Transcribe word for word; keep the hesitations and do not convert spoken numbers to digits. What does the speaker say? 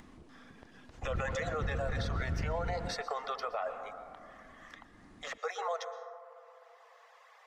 Dal Vangelo della Resurrezione secondo Giovanni. Il primo